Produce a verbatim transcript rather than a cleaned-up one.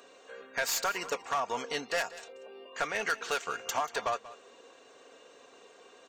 has studied the problem in depth. Commander Clifford talked about